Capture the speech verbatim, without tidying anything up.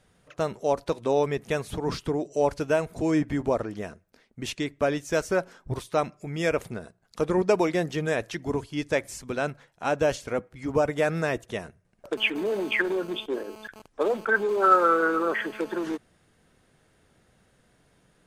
ortiq davom etgan surishtiruv ortidan qo'yib yuborilgan. Bishkek politsiyasi Rustam Umerovni qidiruvda bo'lgan jinoyatchi guruh yetakchisi bilan adashtirib yuborganini aytgan. Почему ничего не объясняют? Потом прибыли наши сотрудники.